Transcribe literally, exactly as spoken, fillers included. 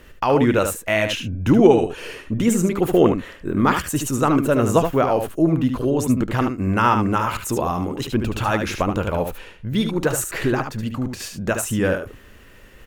Audio, das Edge Duo. Dieses Mikrofon macht sich zusammen mit seiner Software auf, um die großen bekannten Namen nachzuahmen. Und ich bin total gespannt darauf, wie gut das klappt, wie gut das hier